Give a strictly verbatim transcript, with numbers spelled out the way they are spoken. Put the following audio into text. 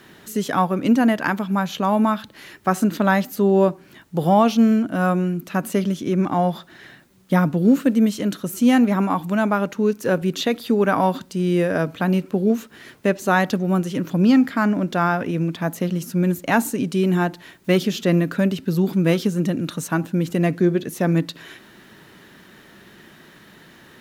sich auch im Internet einfach mal schlau macht, was sind vielleicht so Branchen, ähm, tatsächlich eben auch ja, Berufe, die mich interessieren. Wir haben auch wunderbare Tools äh, wie CheckYou oder auch die äh, Planet Beruf Webseite, wo man sich informieren kann und da eben tatsächlich zumindest erste Ideen hat, welche Stände könnte ich besuchen, welche sind denn interessant für mich, denn der Göbit ist ja mit